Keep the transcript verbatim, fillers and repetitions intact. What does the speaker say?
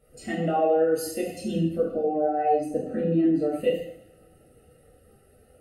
ten dollars, fifteen dollars for polarized. The premiums are fifty.